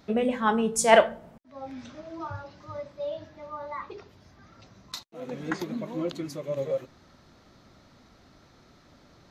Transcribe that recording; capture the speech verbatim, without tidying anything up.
MLA హామీ ఇచ్చారు.